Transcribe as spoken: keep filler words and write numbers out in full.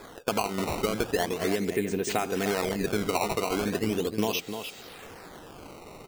طبعا مش يعني ايام بتنزل الساعه تمانية وايام بتنزل عشرة وايام بتنزل اتناشر.